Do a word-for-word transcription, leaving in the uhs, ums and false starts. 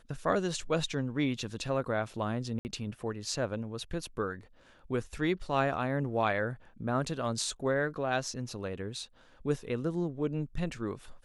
The farthest western reach of the telegraph lines in eighteen forty-seven was Pittsburgh, with three-ply iron wire mounted on square glass insulators, with a little wooden pent roof